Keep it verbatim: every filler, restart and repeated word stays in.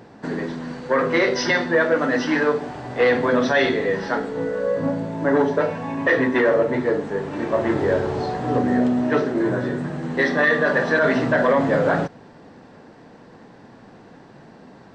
¿Por qué siempre ha permanecido en Buenos Aires, Santo? Me gusta, es mi tierra, mi gente, mi familia, es lo mío. Yo estoy muy bien allí. Esta es la tercera visita a Colombia, ¿verdad?